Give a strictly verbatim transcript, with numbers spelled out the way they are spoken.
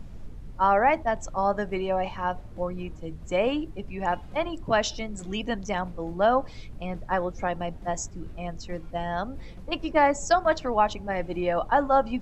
All right, that's all the video I have for you today. If you have any questions, leave them down below and I will try my best to answer them. Thank you guys so much for watching my video. I love you